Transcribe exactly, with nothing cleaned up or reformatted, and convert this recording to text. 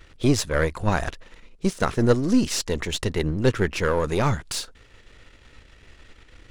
He's very quiet. He's not in the least interested in literature or the arts."